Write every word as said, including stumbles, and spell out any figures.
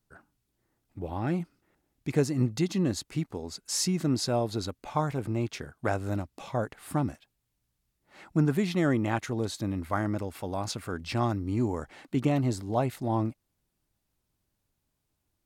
Why? Because indigenous peoples see themselves as a part of nature rather than apart from it. When the visionary naturalist and environmental philosopher John Muir began his lifelong